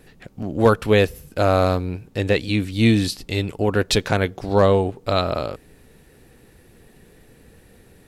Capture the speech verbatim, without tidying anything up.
worked with um, and that you've used in order to kind of grow uh,